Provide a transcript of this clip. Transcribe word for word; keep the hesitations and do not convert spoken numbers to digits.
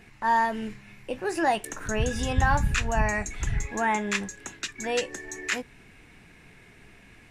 Um, it was like crazy enough where when they